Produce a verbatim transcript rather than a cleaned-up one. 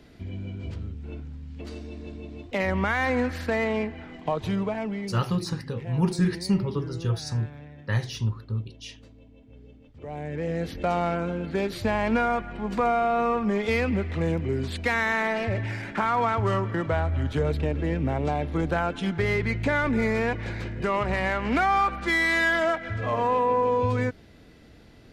Залуу цагт мөр зэрэгцэн тулалдаж явсан дайчин нөхдөө гэж. Brightest stars that shine up above me in the clear blue sky. How I worry about you, just can't live my life without you, baby. Come here, don't have no fear. Oh,